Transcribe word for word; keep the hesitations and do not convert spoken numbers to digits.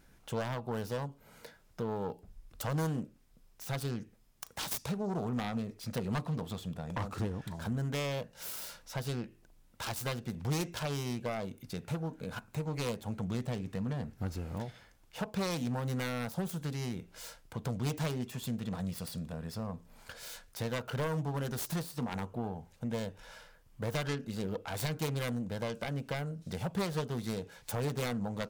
좋아하고 해서 또 저는 사실 다시 태국으로 올 마음이 진짜 요만큼도 없었습니다. 아, 그래요? 어. 갔는데 사실 아시다시피 무에타이가 이제 태국 태국의 정통 무에타이이기 때문에 맞아요. 협회 임원이나 선수들이 보통 무에타이 출신들이 많이 있었습니다. 그래서 제가 그런 부분에도 스트레스도 많았고, 근데 메달을 이제 아시안 게임이라는 메달 따니까 이제 협회에서도 이제 저에 대한 뭔가